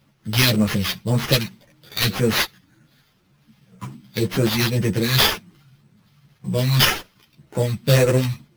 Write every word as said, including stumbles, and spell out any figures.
Buongiorno, vamos a estar hechos, hechos diez veintitrés. Vamos con Pedro